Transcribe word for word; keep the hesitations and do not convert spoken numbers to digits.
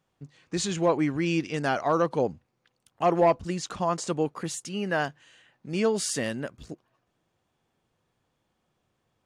This is what we read in that article. Ottawa Police Constable Christina Nielsen